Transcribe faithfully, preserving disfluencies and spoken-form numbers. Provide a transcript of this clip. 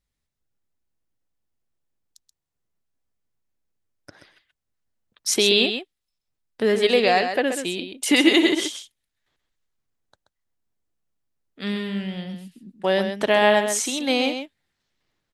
Sí, Sí, pues es pues es ilegal, ilegal, pero pero sí. sí. Mm, Mm, puedo puedo entrar entrar al al cine cine